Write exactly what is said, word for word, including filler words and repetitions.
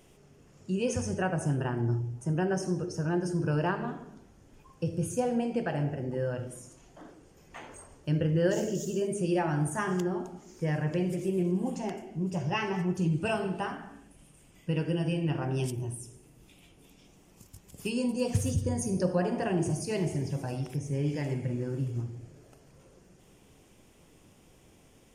Y de eso se trata Sembrando. Sembrando es un, Sembrando es un programa especialmente para emprendedores. Emprendedores que quieren seguir avanzando, que de repente tienen mucha, muchas ganas, mucha impronta, pero que no tienen herramientas. Y hoy en día existen ciento cuarenta organizaciones en nuestro país que se dedican al emprendedurismo.